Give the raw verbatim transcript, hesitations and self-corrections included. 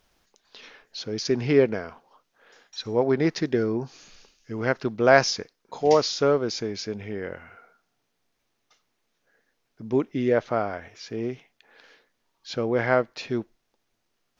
So it's in here now. So what we need to do is we have to blast it. Core services in here. The boot E F I, see? So we have to